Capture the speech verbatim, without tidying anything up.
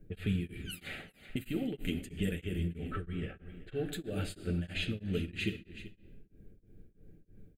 for you. If you're looking to get ahead in your career, talk to us at the National Leadership